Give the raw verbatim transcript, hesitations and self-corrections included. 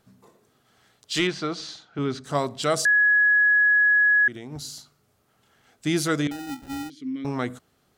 Jesus, who is called Justus, greetings. These are the only Jews among my